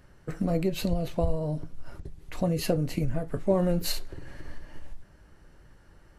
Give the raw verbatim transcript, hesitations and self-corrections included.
My Gibson Les Paul twenty seventeen High Performance.